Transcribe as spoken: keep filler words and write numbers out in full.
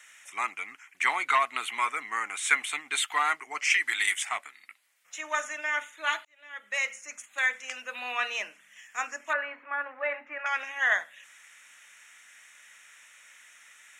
London, Joy Gardner's mother, Myrna Simpson, described what she believes happened. She was in her flat in her bed six thirty in the morning, and the policeman went in on her.